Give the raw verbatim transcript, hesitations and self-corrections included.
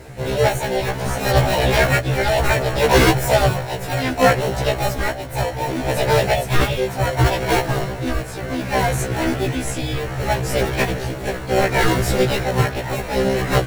University have facilitated, you don't have to really hardly do that, so it's really important to get those markets open, because it really brings value to our product back home. No, it certainly does. Um, B B C, like I said, we kind of keep the door down so we get the market open.